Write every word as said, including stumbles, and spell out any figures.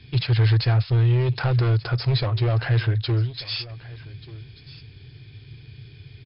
也确实是加斯，因为他的他从小就要开始就。